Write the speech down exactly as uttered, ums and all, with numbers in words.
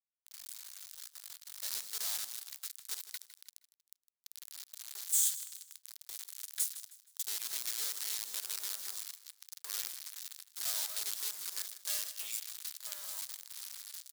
Now I will go into that directly. Uh,